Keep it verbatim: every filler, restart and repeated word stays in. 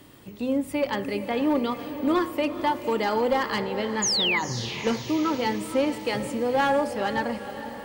quince al treinta y uno, no afecta por ahora a nivel nacional. Los turnos de ANSES que han sido dados se van a respetar